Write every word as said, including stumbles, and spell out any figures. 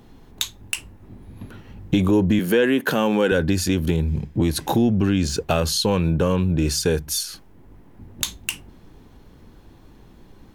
E go be very calm weather this evening with cool breeze as sun don dey set.